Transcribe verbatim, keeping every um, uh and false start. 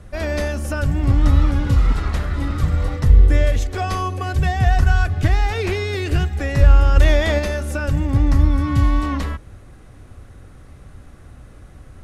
देश कौम दे राखे ही हथियारे सन।